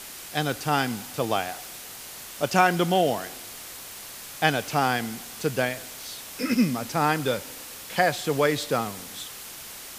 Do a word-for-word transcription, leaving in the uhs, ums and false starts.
and a time to laugh, a time to mourn and a time to dance, a time to cast away stones